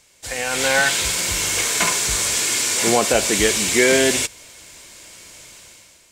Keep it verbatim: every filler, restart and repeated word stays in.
pan there. We want that to get good.